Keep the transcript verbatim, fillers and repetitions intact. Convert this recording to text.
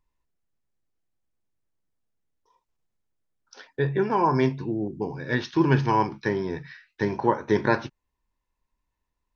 Eh, Eu normalmente, o, bom, as turmas normalmente têm, têm, qua- têm praticamente